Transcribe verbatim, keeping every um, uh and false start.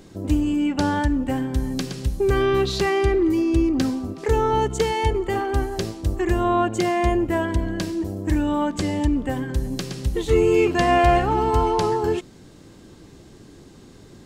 Divan dan našem Ninu, rođendan, rođendan, rođendan, živeo.